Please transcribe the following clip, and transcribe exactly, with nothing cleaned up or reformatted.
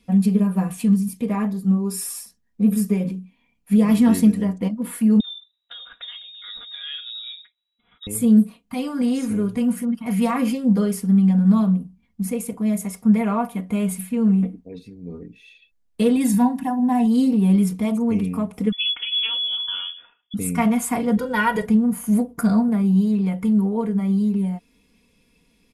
de gravar filmes inspirados nos livros dele. Viagem ao Dele, Centro da né? Terra, o filme. Sim, tem um livro, Sim. tem um filme que é Viagem dois, se eu não me engano o nome. Não sei se você conhece, acho que com The Rock até esse filme. Imagem dois. Eles vão para uma ilha, eles pegam um Sim, helicóptero, eles caem sim. nessa ilha do nada. Tem um vulcão na ilha, tem ouro na ilha.